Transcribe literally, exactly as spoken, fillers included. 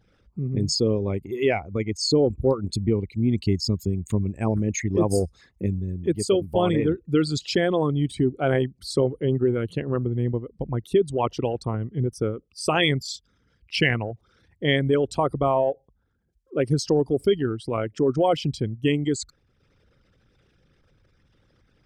Mm-hmm. And so like, yeah, like it's so important to be able to communicate something from an elementary level. It's, and then it's get so funny. There, there's this channel on YouTube and I'm so angry that I can't remember the name of it, but my kids watch it all the time. And it's a science channel and they'll talk about like historical figures like George Washington, Genghis